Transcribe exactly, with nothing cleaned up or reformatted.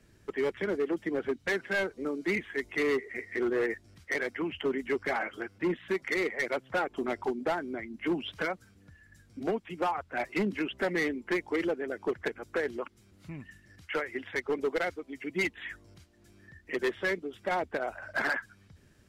La motivazione dell'ultima sentenza non disse che il, era giusto rigiocarla, disse che era stata una condanna ingiusta, motivata ingiustamente quella della Corte d'Appello, mm. cioè il secondo grado di giudizio, ed essendo stata